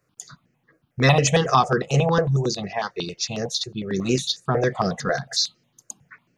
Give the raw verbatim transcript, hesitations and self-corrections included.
Management offered anyone who was unhappy a chance to be released from their contracts.